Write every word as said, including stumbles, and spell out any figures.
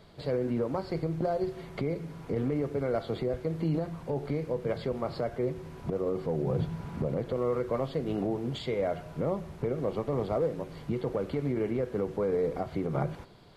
se ha vendido más ejemplares que El medio pelo en la sociedad argentina o que Operación Masacre de Rodolfo Walsh. Bueno, esto no lo reconoce ningún share, ¿no? Pero nosotros lo sabemos y esto cualquier librería te lo puede afirmar.